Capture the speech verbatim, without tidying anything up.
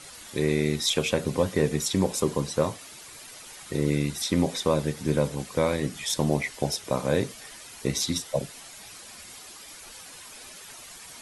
Et sur chaque boîte, il y avait six morceaux comme ça. Et six morceaux avec de l'avocat et du saumon, je pense, pareil. Et six